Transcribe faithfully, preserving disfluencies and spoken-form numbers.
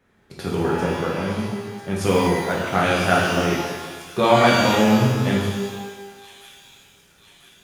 to the words I've written. And so I kind of had to like go on my own and